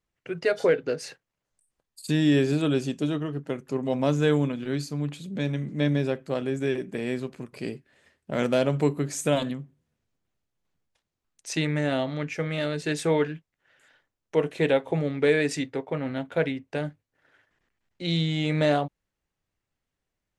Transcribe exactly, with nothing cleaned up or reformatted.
¿Tú te acuerdas? Sí, ese solecito yo creo que perturbó más de uno. Yo he visto muchos mene- memes actuales de, de eso porque la verdad era un poco extraño. Sí, me daba mucho miedo ese sol porque era como un bebecito con una carita y me da